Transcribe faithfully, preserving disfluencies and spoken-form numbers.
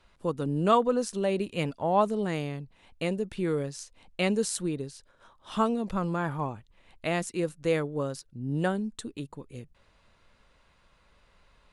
for the noblest lady in all the land, and the purest and the sweetest, hung upon my heart as if there was none to equal it.